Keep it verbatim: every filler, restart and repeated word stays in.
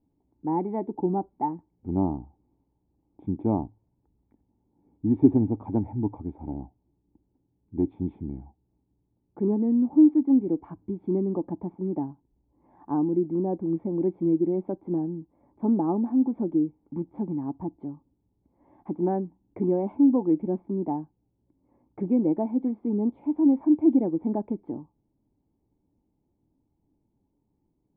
말이라도 고맙다. 누나, 진짜 이 세상에서 가장 행복하게 살아요. 내 진심이에요. 그녀는 혼수증지로 바삐 지내는 것 같았습니다. 아무리 누나 동생으로 지내기로 했었지만 전 마음 한구석이 무척이나 아팠죠. 하지만 그녀의 행복을 빌었습니다. 그게 내가 해줄 수 있는 최선의 선택이라고 생각했죠.